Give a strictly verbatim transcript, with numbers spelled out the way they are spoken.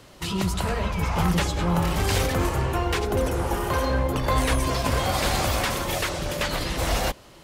Team's turret has been destroyed.